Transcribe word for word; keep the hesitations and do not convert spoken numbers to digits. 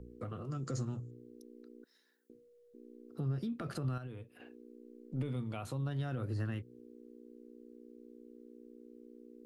かな。なんかその、そのインパクトのある部分がそんなにあるわけじゃない